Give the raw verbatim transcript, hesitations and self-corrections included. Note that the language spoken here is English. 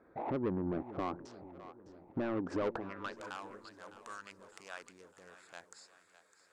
heaven in my thoughts, now exulting in my powers, now burning with the idea of their effects.